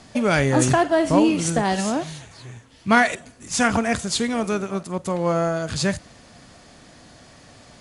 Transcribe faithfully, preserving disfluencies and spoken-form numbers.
Niet bij je. Als gaat blijven oh, hier staan hoor. Maar het zijn gewoon echt het swingen, wat, wat, wat al uh, gezegd